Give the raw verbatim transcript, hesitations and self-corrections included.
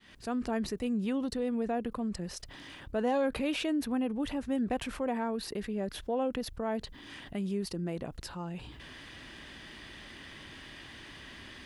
Sometimes the thing yielded to him without a contest, but there were occasions when it would have been better for the house if he had swallowed his pride and used a made-up tie.